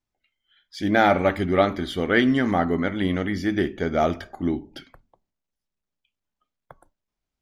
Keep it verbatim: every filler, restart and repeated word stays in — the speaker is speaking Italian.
Si narra che durante il suo regno mago Merlino risiedette ad Alt-Clut.